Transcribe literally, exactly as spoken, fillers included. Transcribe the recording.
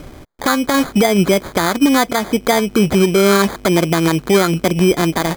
Qantas dan Jetstar mengoperasikan tujuh belas penerbangan pulang pergi antara